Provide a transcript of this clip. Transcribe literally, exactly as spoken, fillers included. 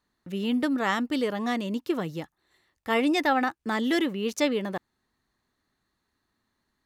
വീണ്ടും റാംപിൽ ഇറങ്ങാൻ എനിക്ക് വയ്യ. കഴിഞ്ഞ തവണ നല്ലൊരു വീഴ്ച വീണതാ.